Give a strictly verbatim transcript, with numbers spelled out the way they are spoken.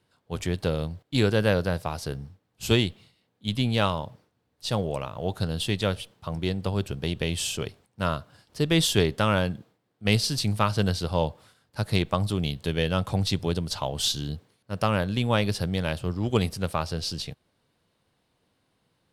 我觉得一而再再而再发生，所以一定要像我啦，我可能睡觉旁边都会准备一杯水。那这杯水当然没事情发生的时候，它可以帮助你，对不对？让空气不会这么潮湿。那当然，另外一个层面来说，如果你真的发生事情，